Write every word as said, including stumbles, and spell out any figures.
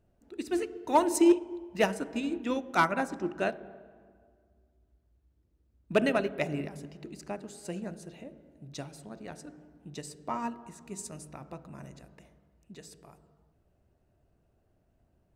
तो इसमें से कौन सी रियासत थी जो कांगड़ा से टूटकर बनने वाली पहली रियासत थी? तो इसका जो सही आंसर है जासुआ रियासत। जसपाल इसके संस्थापक माने जाते हैं, जसपाल।